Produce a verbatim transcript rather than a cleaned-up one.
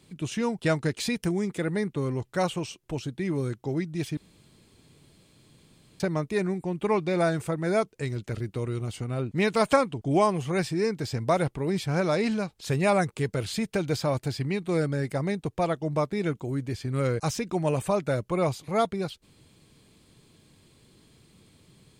institución que aunque existe un incremento de los casos positivos de COVID diecinueve, se mantiene un control de la enfermedad en el territorio nacional. Mientras tanto, cubanos residentes en varias provincias de la isla señalan que persiste el desabastecimiento de medicamentos para combatir el COVID diecinueve, así como la falta de pruebas rápidas